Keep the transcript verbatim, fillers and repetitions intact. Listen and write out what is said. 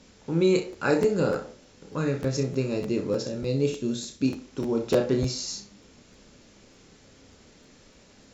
for me I think uh one impressive thing I did was I managed to speak to a japanese